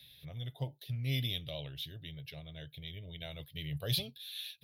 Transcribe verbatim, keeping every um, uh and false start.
and I'm going to quote Canadian dollars here, being that John and I are Canadian, we now know Canadian pricing.